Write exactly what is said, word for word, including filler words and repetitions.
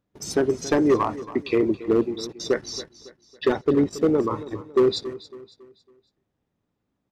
Seven Samurai became a global success. Japanese cinema had burst.